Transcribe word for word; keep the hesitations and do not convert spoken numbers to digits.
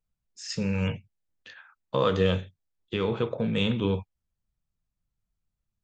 Sim. Olha, eu recomendo.